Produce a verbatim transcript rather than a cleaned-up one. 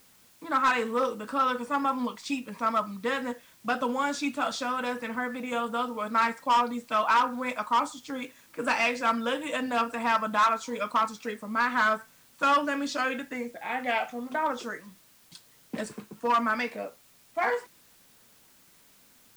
you know, how they look, the color, because some of them look cheap and some of them doesn't. But the ones she showed us in her videos, those were nice quality. So I went across the street because I actually, I'm lucky enough to have a Dollar Tree across the street from my house. So let me show you the things that I got from the Dollar Tree. It's for my makeup. First,